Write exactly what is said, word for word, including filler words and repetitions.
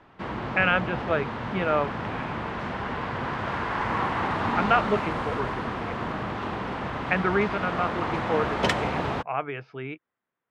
And I'm just like, you know, I'm not looking forward to this game. And the reason I'm not looking forward to this game, obviously,